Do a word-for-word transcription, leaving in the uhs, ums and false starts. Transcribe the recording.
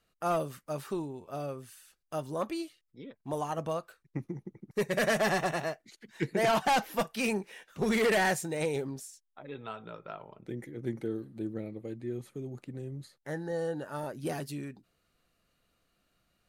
Of of who? Of of Lumpy? Yeah. Mulata Buck. They all have fucking weird ass names. I did not know that one. I think I think they're they ran out of ideas for the Wookiee names. And then uh yeah, dude.